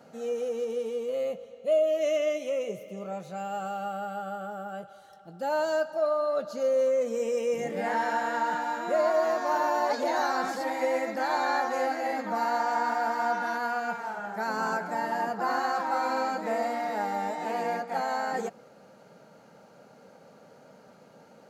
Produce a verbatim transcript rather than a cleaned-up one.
Есть урожай, да кучерявая шеда вербада, когда падает.